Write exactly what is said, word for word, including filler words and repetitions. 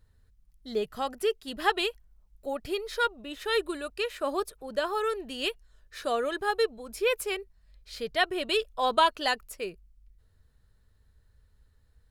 লেখক যে কীভাবে কঠিন সব বিষয়গুলোকে সহজ উদাহরণ দিয়ে সরলভাবে বুঝিয়েছেন সেটা ভেবেই অবাক লাগছে!